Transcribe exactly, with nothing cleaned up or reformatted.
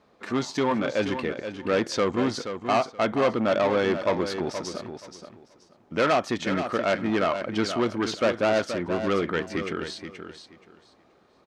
who's still in the educated, right? So who's, I, I grew up in the L A public school system. They're not teaching me, you know, just with respect, I have some really great teachers.